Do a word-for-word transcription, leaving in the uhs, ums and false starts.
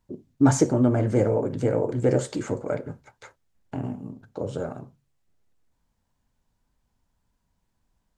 Ma secondo me il vero, il vero, il vero schifo è quello. Proprio. È una cosa.